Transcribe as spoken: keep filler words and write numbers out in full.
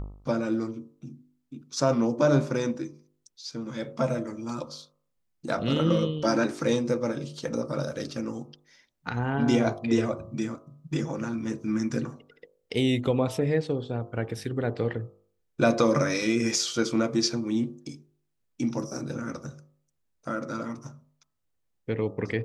para los, o sea, no para el frente, sino es para los lados. Ya para, lo- para el Mm, frente, para la izquierda, para la derecha, no. ah, Dia- ok. dia- dia- diagonalmente no. ¿Y cómo haces eso? O sea, ¿para qué sirve la torre? La torre es, es una pieza muy i- importante, la verdad. La verdad, la verdad. Pero ¿por qué?